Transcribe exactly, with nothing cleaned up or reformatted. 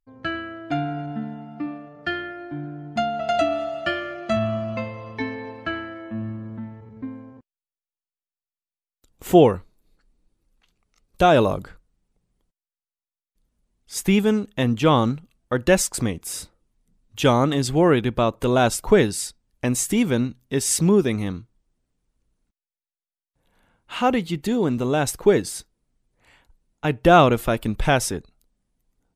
four. Dialogue. Stephen and John are desk mates. John is worried about the last quiz, and Stephen is smoothing him. How did you do in the last quiz? I doubt if I can pass it.